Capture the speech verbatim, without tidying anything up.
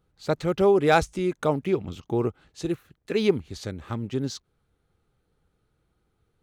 ستَہٲٹھو ریاستی کاونٹیو منٛزٕ کوٚر صرف ترٛیٚیِم حصن ہم جنس